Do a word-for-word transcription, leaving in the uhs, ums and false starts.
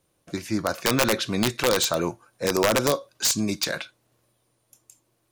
Participación del exministro de Salud, Eduardo Schnitzler.